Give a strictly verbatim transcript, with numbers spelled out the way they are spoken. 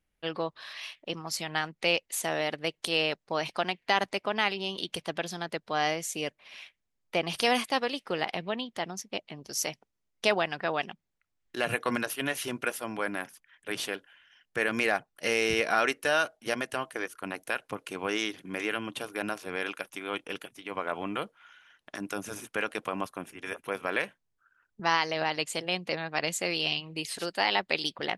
algo emocionante saber de que puedes conectarte con alguien y que esta persona te pueda decir, tenés que ver esta película, es bonita, no sé qué. Entonces, qué bueno, qué bueno. Las recomendaciones siempre son buenas, Rachel. Pero mira, eh, ahorita ya me tengo que desconectar porque voy, me dieron muchas ganas de ver el castillo, el castillo vagabundo. Entonces espero que podamos conseguir después, ¿vale? Vale, vale, excelente, me parece bien. Disfruta de la película.